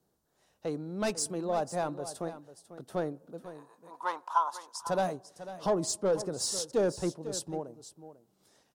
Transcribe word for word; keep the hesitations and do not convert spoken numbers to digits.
He makes me lie down between, between, between green pastures. Today, Holy Spirit's going to stir people this morning.